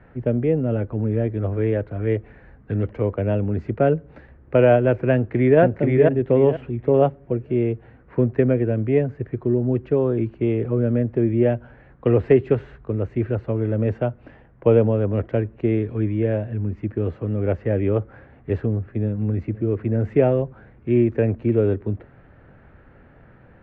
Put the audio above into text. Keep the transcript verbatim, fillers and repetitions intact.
y también a la comunidad que nos ve a través de nuestro canal municipal, para la tranquilidad, tranquilidad de todos y todas, porque fue un tema que también se especuló mucho y que obviamente hoy día, con los hechos, con las cifras sobre la mesa, podemos demostrar que hoy día el municipio de Osorno, gracias a Dios, es un, un municipio financiado y tranquilo desde el punto